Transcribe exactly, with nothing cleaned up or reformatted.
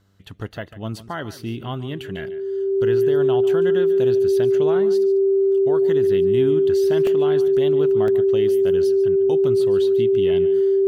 to protect one's privacy on the internet, but is there an alternative that is decentralized? Orkut is a new, decentralized bandwidth marketplace that is an open-source V P N